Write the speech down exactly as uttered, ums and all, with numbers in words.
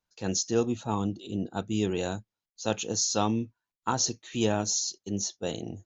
can still be found in Iberia, such as some acequias in Spain.